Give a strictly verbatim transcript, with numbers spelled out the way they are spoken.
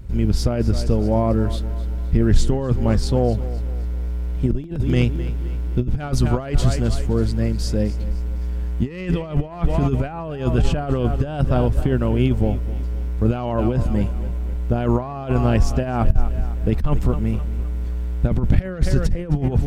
me beside the still waters. He restoreth my soul. He leadeth me through the paths of righteousness for his name's sake. Yea, though I walk through the valley of the shadow of death, I will fear no evil, for thou art with me. Thy rod and thy staff, they comfort me. Thou preparest a table before